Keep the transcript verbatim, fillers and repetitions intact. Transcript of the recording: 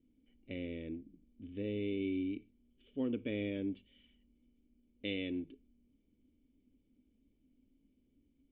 and they formed a band, and